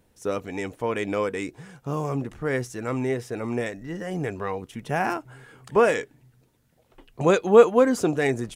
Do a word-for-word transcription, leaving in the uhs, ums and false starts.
stuff, and then before they know it, they, oh, I'm depressed and I'm this and I'm that. There ain't nothing wrong with you, child. But what what what are some things that